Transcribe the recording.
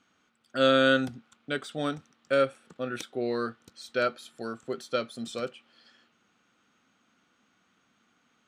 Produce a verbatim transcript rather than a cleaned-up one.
And next one, F underscore steps for footsteps and such.